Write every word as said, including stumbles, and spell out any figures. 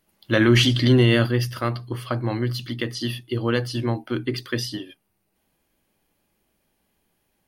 La logique linéaire restreinte aux fragments multiplicatifs est relativement peu expressive.